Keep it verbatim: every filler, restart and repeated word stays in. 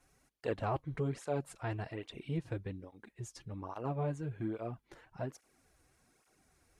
Der Datendurchsatz einer L T E-Verbindung ist normalerweise höher als